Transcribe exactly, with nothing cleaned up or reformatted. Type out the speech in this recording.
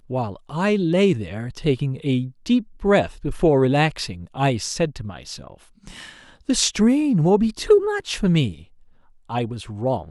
While I lay there taking a deep breath before relaxing, I said to myself, "The strain will be too much for me." I was wrong.